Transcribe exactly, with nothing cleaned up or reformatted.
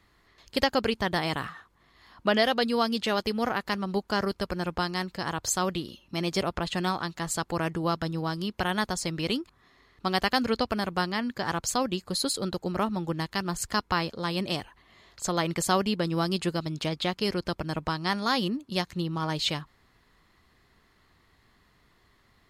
Kita ke berita daerah. Bandara Banyuwangi, Jawa Timur akan membuka rute penerbangan ke Arab Saudi. Manajer Operasional Angkasa Pura dua Banyuwangi, Pranata Sembiring, mengatakan rute penerbangan ke Arab Saudi khusus untuk umroh menggunakan maskapai Lion Air. Selain ke Saudi, Banyuwangi juga menjajaki rute penerbangan lain, yakni Malaysia.